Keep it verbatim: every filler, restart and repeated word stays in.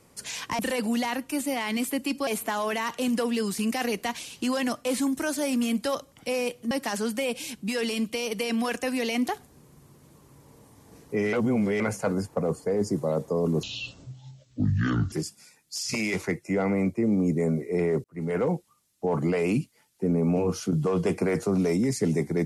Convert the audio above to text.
regular que se da en este tipo de esta hora en W Sin Carreta. Y bueno, ¿es un procedimiento eh, de casos de violente, de muerte violenta? Eh, muy buenas tardes para ustedes y para todos los oyentes. Sí, efectivamente, miren, eh, primero, por ley, tenemos dos decretos leyes, el decreto